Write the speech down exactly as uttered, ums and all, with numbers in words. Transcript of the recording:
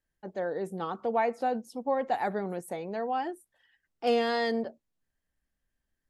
that there is not the widespread support that everyone was saying there was. And